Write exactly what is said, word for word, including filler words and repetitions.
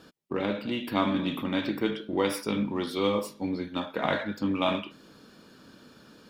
Bradley kam in die Connecticut Western Reserve, um sich nach geeignetem Land